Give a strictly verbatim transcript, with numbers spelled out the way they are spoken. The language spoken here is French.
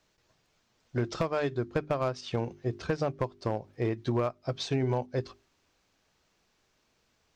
Le travail de préparation est très important et doit absolument être